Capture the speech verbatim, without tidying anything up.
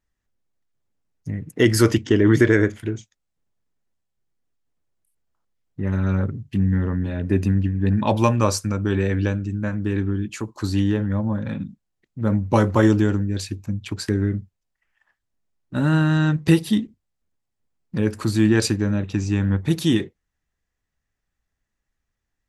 Yani egzotik gelebilir, evet, biraz. Ya bilmiyorum ya. Dediğim gibi benim ablam da aslında böyle evlendiğinden beri böyle çok kuzu yiyemiyor ama yani ben bay- bayılıyorum gerçekten. Çok seviyorum. Ee, peki, evet, kuzuyu gerçekten herkes yiyemiyor. Peki